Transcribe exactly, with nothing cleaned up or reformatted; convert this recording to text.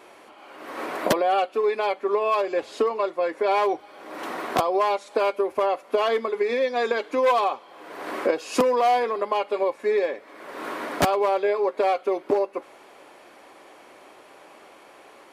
O le atu ina atu loa i le sunga le whaifeau. A wasta atu whaftai ma le viinga i le tua. E sula ilo na matango fie. A wale o tātou poto